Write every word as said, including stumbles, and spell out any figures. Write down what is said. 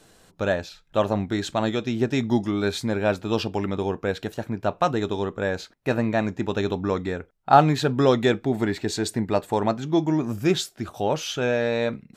WordPress. Τώρα θα μου πεις, Παναγιώτη, γιατί η Google συνεργάζεται τόσο πολύ με το WordPress και φτιάχνει τα πάντα για το WordPress και δεν κάνει τίποτα για τον blogger? Αν είσαι blogger που βρίσκεσαι στην πλατφόρμα της Google, δυστυχώς ε,